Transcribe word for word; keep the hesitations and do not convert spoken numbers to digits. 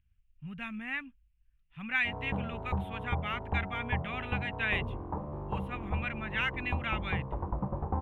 मुदा मैम, हमरा एतेक लोकक सोझा बात करबामे डर लगैत अछि। ओ सब हमर मजाक नहि उड़ाबथि।